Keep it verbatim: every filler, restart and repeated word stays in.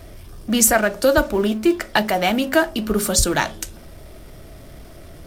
Vicerector de Polític, Acadèmica i Professorat.